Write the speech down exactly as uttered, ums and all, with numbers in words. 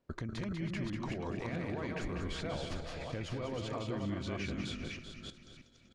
Continue to record and write for herself, as well as other musicians.